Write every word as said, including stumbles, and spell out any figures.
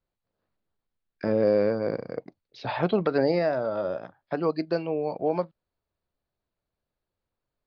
آه، صحته البدنية حلوة جدا، و- وما